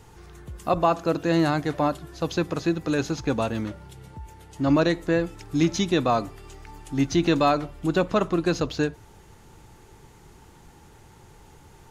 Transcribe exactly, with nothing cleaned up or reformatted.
अब बात करते हैं यहाँ के पांच सबसे प्रसिद्ध प्लेसेस के बारे में। नंबर एक पे लीची के बाग। लीची के बाग मुजफ्फरपुर के सबसे